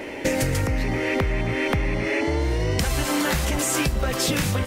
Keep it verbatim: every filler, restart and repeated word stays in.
Nothing I can see but you.